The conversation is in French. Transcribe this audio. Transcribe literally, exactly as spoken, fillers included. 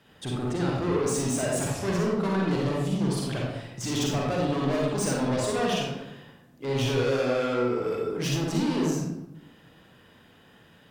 Ce côté un peu, c'est, ça, ça foisonne quand même, il y a de la vie dans ce truc-là. Je ne parle pas d'un endroit, du coup, c'est un endroit sauvage. Et je, euh, je me dis,